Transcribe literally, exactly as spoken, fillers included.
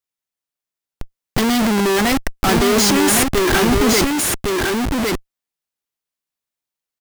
Enigmatic, audacious, and unpredictable.